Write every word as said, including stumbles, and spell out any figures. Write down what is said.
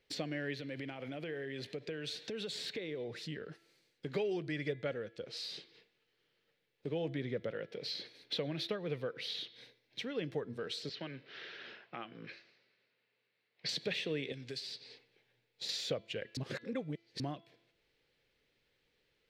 some areas and maybe not in other areas, but there's there's a scale here. The goal would be to get better at this. The goal would be to get better at this. So I want to start with a verse. It's a really important verse. This one, um, especially in this subject. Up.